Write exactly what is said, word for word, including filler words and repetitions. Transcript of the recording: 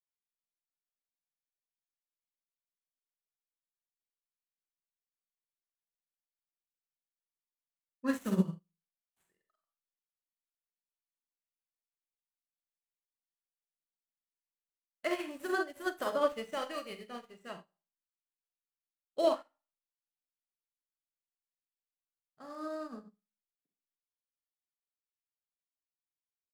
Questo哎，你这么你这么早到学校，六点就到学校？哇，嗯，